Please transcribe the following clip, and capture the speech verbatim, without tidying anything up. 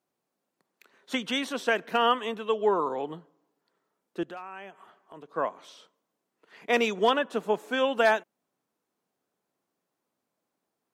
See, Jesus had come into the world to die on the cross. And he wanted to fulfill that